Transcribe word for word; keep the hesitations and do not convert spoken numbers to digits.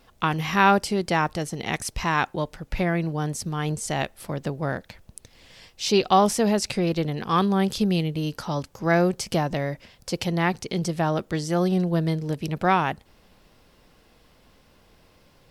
on how to adapt as an expat while preparing one's mindset for the work. She also has created an online community called Grow Together to connect and develop Brazilian women living abroad.